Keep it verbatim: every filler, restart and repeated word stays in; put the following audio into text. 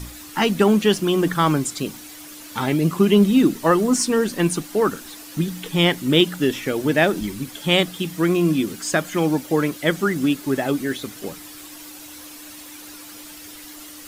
I don't just mean the Commons team. I'm including you, our listeners and supporters. We can't make this show without you. We can't keep bringing you exceptional reporting every week without your support.